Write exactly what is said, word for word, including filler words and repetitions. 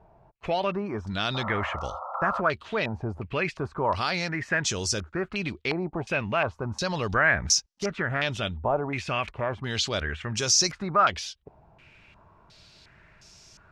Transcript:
Quality is non-negotiable. That's why Quince is the place to score high-end essentials at fifty to eighty percent less than similar brands. Get your hands on buttery soft cashmere sweaters from just sixty bucks.